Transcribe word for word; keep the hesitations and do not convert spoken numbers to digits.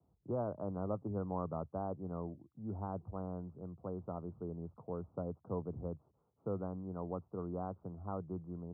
Yeah, and I'd love to hear more about that. You know, you had plans in place, obviously, in these core sites, COVID hits. So then, you know, what's the reaction? How did you maintain